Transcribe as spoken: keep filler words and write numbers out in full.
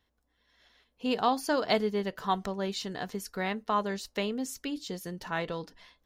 He also edited a compilation of his grandfather's famous speeches entitled